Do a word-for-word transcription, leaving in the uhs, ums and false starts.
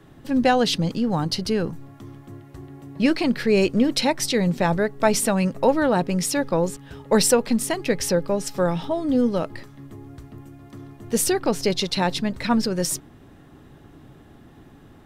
embellishment you want to do. You can create new texture in fabric by sewing overlapping circles or sew concentric circles for a whole new look. The circle stitch attachment comes with a